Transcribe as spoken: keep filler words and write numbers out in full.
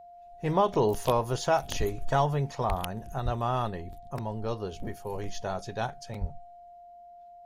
He modelled for Versace, Calvin Klein and Armani, among others, before he started acting.